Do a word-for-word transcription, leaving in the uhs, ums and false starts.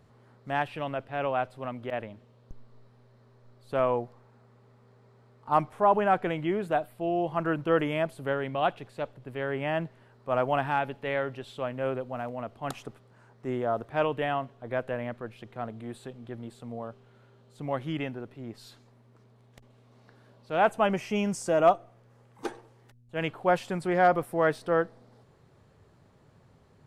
mashing on that pedal, that's what I'm getting. So I'm probably not going to use that full one hundred thirty amps very much, except at the very end, but I want to have it there just so I know that when I want to punch the, the, uh, the pedal down, I got that amperage to kind of goose it and give me some more, some more heat into the piece. So that's my machine set up. Is there any questions we have before I start